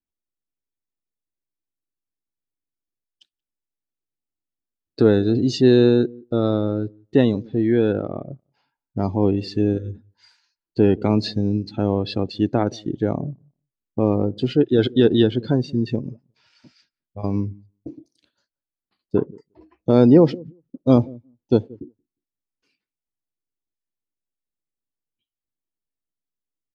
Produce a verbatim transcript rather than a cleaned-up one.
对，就是一些，呃，电影配乐啊，然后一些对，钢琴，还有小提、大提这样。呃，就是也是也也是看心情的。嗯。对，呃，你有什嗯，对。